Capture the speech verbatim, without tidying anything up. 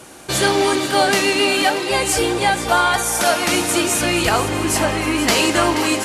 做玩具有一千一百歲，只需有趣，你都會